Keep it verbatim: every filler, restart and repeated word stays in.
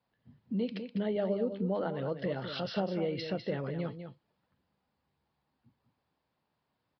Nik nahiago dut modan egotea, jazarria izatea baino.